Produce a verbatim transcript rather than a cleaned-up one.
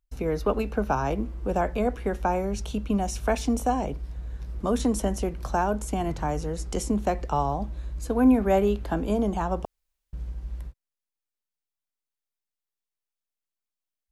atmosphere is what we provide, with our air purifiers keeping us fresh inside. Motion-sensored cloud sanitizers disinfect all, so when you're ready, come in and have a ball.